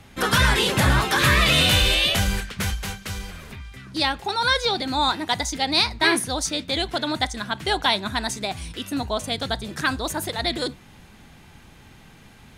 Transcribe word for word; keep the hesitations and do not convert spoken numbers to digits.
いや、このラジオでもなんか私がねダンスを教えてる子どもたちの発表会の話でいつもこう生徒たちに感動させられる